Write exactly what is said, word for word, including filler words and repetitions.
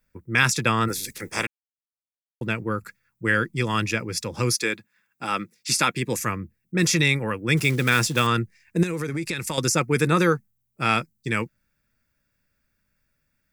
Mastodon. This was a competitive network where ElonJet was still hosted. Um, he stopped people from mentioning or linking to Mastodon. And then over the weekend followed this up with another, uh, you know,